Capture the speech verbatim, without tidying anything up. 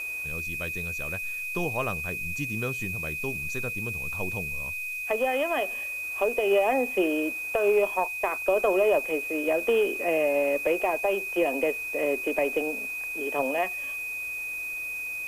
有自閉症嘅時候咧，都可能係唔知點樣算，同埋都唔識得點樣同佢溝通嘅。係啊，因為佢哋有陣時對學習嗰度咧，尤其是有啲誒、呃、比較低智能嘅誒、呃、自閉症兒童咧。